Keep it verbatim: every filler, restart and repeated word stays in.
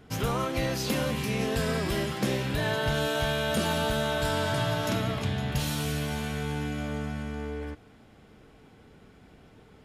As long as you're here with me